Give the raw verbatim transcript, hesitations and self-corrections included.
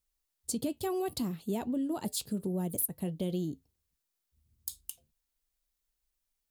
Cikakken wata ya ɓullo a cikin ruwa da tsakar dare.